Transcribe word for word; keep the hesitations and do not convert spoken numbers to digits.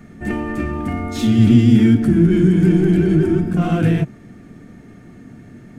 散りゆく彼